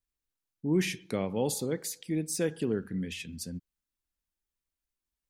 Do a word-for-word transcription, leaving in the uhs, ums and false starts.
WhooshGov also executed secular commissions and